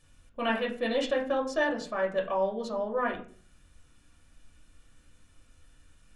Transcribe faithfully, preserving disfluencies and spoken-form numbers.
When I had finished, I felt satisfied that all was all right.